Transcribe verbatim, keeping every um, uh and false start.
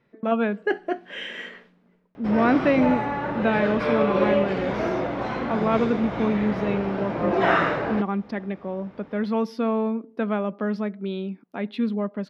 Love it. One thing that I also want to highlight is a lot of the people using WordPress are non-technical, but there's also developers like me. I choose WordPress